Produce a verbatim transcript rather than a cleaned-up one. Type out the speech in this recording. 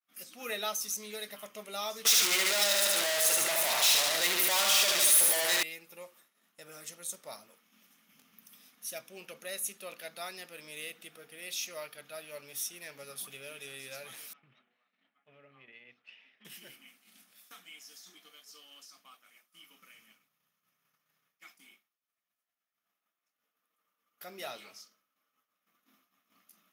Eppure l'assist migliore che ha fatto Vlahovic è stato da fascia, era in fascia, visto poi dentro e Vlahovic ha preso palo. Sia appunto prestito al Catania per Miretti, poi Crescio al Catania o al Messina in base al suo livello deve dare. Povero Miretti. Tanese subito verso Zapata, reattivo Bremer. Gatti. Cambiato.